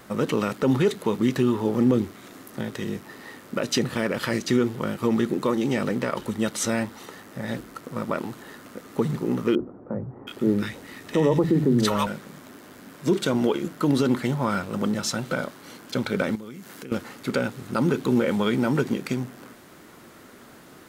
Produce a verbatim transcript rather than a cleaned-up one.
rất là tâm huyết của Bí thư Hồ Văn Mừng thì đã triển khai, đã khai trương, và hôm ấy cũng có những nhà lãnh đạo của Nhật sang và bạn Quỳnh cũng dự thì trong đó có chương trình là giúp cho mỗi công dân Khánh Hòa là một nhà sáng tạo trong thời đại mới, tức là chúng ta nắm được công nghệ mới, nắm được những cái